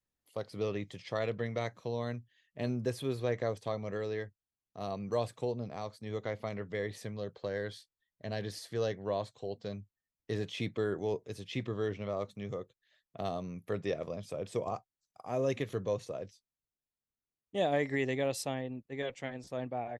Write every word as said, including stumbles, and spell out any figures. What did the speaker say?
flexibility to try to bring back Killorn. And this was like I was talking about earlier. Um, Ross Colton and Alex Newhook, I find, are very similar players. And I just feel like Ross Colton is a cheaper, well, it's a cheaper version of Alex Newhook um, for the Avalanche side. So I, I like it for both sides. Yeah, I agree. They got to sign, they got to try and sign back